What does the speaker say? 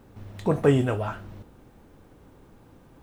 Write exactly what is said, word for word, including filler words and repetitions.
กวนตีนเหรอวะ